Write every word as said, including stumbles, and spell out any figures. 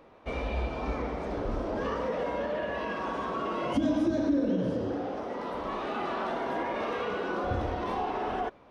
ten seconds.